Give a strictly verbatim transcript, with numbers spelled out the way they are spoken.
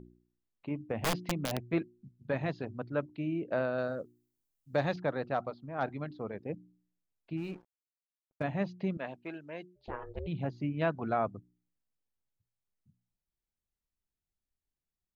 कि बहस थी महफिल। बहस है मतलब कि अ, बहस कर रहे थे आपस में, आर्ग्यूमेंट्स हो रहे थे कि बहस थी महफिल में चांदनी हंसी या गुलाब।